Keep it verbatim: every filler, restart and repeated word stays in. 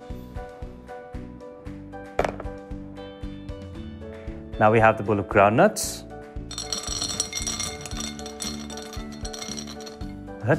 Now we have the bowl of groundnuts.